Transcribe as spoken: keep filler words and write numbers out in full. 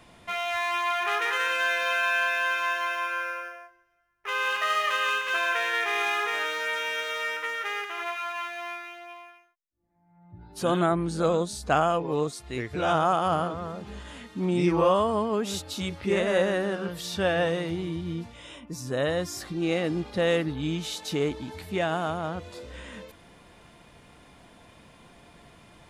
Co nam zostało z tych lat miłości pierwszej? Zeschnięte liście i kwiat,